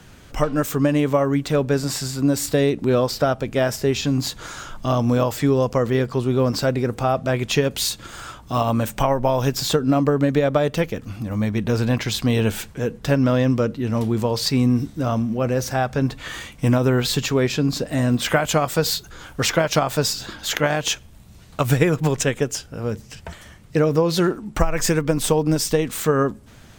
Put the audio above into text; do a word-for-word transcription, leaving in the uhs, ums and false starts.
Partner for many of our retail businesses in this state. We all stop at gas stations. Um, we all fuel up our vehicles. We go inside to get a pop, bag of chips. Um, if Powerball hits a certain number, maybe I buy a ticket. You know, maybe it doesn't interest me at, at ten million, but you know, we've all seen um, what has happened in other situations. And scratch office or scratch office, scratch available tickets. You know, those are products that have been sold in this state for